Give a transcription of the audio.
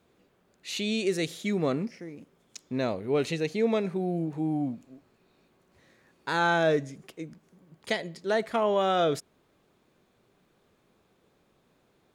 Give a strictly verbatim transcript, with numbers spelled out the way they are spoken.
She is a human. Tree. No, well, she's a human who who. Uh, can't like how uh.